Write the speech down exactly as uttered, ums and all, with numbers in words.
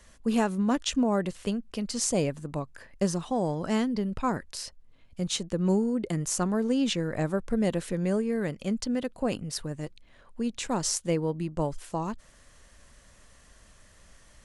We have much more to think and to say of the book, as a whole and in parts, and should the mood and summer leisure ever permit a familiar and intimate acquaintance with it, we trust they will be both thought